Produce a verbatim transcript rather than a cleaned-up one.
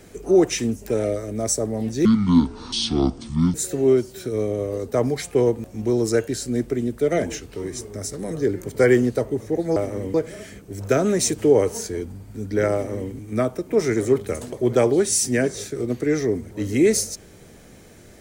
очень-то на самом деле соответствует э, тому, что было записано и принято раньше. То есть на самом деле повторение такой формулы в данной ситуации для НАТО тоже результат. Удалось снять напряженность. Есть